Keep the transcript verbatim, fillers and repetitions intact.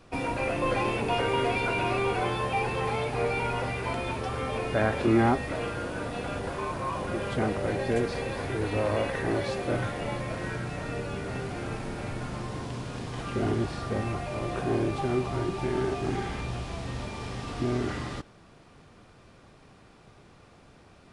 Backing up, jump like this, there's all kind of stuff. Dry stuff, all kind of junk like that. Yeah.